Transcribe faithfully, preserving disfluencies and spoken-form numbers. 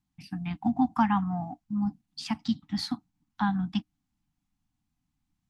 ですね。午後からも、もうシャキッとそ、あの、で、